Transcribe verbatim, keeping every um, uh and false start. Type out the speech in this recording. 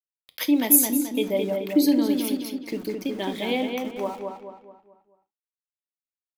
Primatie est d'ailleurs plus honorifique que dotée d'un réel pouvoir.